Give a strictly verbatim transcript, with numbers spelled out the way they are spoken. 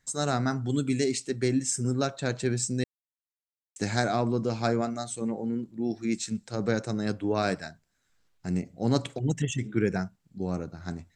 olmasına rağmen bunu bile işte belli sınırlar çerçevesinde işte her avladığı hayvandan sonra onun ruhu için Tabiat Ana'ya dua eden hani ona ona teşekkür eden bu arada hani